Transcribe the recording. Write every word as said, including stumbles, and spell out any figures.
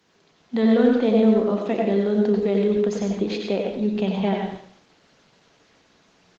The loan tenure will affect the loan to value percentage that you can have.